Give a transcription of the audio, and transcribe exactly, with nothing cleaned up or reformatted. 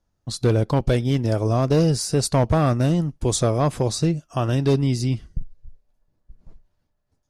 De la compagnie néerlandaise s'estompa en Inde pour se renforcer en Indonésie.